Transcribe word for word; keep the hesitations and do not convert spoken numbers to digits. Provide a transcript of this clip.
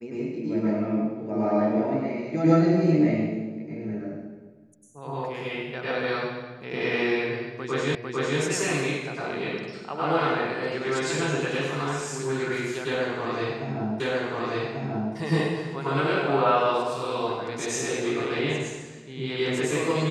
y bueno, jugaba yo en el, yo en el cine en general. Ok, ya veo. Eh, pues yo, pues yo empecé en Meet también. Ah, bueno, eh, lo que mencionas del teléfono es muy gris, ya recordé, Ajá, ya recordé. ajá. Bueno, no lo he jugado solo en P C League of Legends y empecé con